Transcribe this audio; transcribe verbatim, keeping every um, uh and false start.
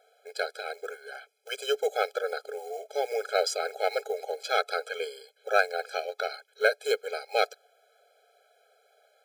จากทหารเรือวิทยุเพื่อความตระหนักรู้ข้อมูลข่าวสารความมั่นคงของชาติทางทะเลรายงานข่าวอากาศและเทียบเวลามาตร